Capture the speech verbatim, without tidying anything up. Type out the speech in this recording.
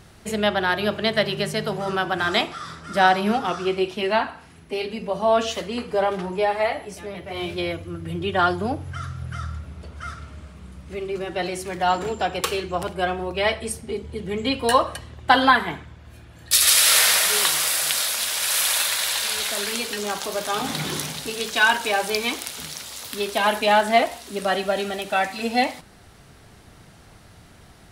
जैसे मैं बना रही हूँ अपने तरीके से, तो वो मैं बनाने जा रही हूँ। अब ये देखिएगा तेल भी बहुत शदीद गर्म हो गया है। इसमें मैं ये भिंडी डाल दूँ, भिंडी में पहले इसमें डाल दूँ ताकि तेल बहुत गर्म हो गया है। इस, इस भिंडी को तलना है, ये तल रही है। तो मैं आपको बताऊँ कि ये चार प्याज़े हैं, ये चार प्याज है, ये बारी बारी मैंने काट ली है।